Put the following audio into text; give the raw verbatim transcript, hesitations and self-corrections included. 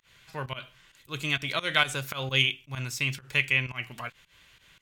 for, but looking at the other guys that fell late when the Saints were picking, like